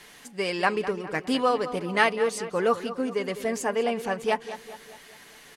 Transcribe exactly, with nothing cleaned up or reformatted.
del ámbito educativo, veterinario, psicológico y de defensa de la infancia